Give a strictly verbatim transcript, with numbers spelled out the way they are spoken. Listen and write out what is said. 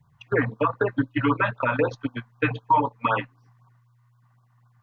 situé à une vingtaine de kilomètres à l'est de Thetford Mines.